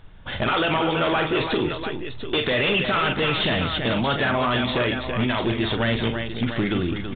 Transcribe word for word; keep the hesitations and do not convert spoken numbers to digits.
And I let my woman know like this too. If at any time things change, and a month down the line you say, you're not with this arrangement, you're free to leave.